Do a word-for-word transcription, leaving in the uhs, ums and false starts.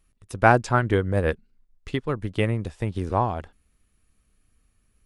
It's a bad time to admit it. People are beginning to think he's odd.